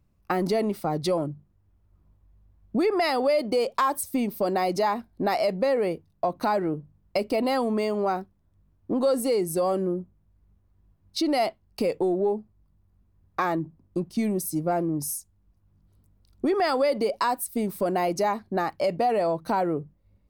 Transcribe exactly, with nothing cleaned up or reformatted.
and Jennifer John. Women wey dey act film for Naija na Ebere Okaro, Ekene Umenwa, Ngozi Ezeonu, Chineke Owo, and Nkiru Silvanus. Women wey dey act film for Naija na Ebere Okaro,